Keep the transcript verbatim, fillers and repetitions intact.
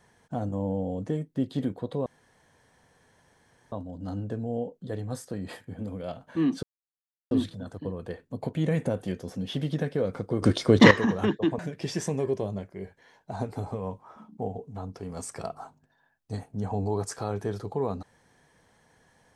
あの、で、できることは、まあ、もう何でもやりますというのがうん。正うん。直なとうん。ころで、まあ、コピーライターっていうと、その響きだけはかっこよく聞こえちゃうところがあると思うので、決してそんなことはなく、あの、もう、なんと言いますか、ね、日本語が使われているところは